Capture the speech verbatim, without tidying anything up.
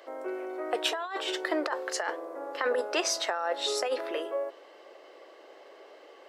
A charged conductor can be discharged safely.